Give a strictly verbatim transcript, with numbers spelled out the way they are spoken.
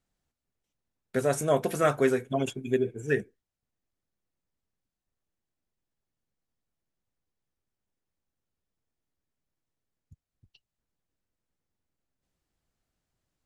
Pensar assim, não, eu tô fazendo uma coisa que realmente eu deveria fazer.